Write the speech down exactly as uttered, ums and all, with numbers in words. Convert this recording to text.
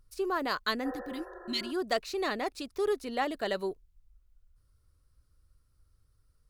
పశ్చిమాన అనంతపురం మరియు దక్షిణాన చిత్తూరు జిల్లాలు కలవు.